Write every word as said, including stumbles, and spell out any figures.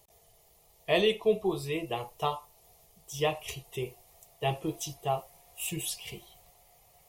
Elle est composée d'un ta diacrité d'un petit a suscrit.